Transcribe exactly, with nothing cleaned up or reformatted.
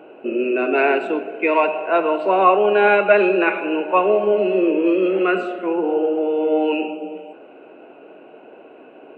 إنما سكرت أبصارنا بل نحن قوم مسحورون